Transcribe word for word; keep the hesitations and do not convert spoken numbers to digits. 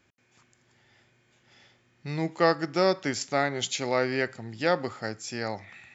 ну когда ты станешь человеком я бы хотел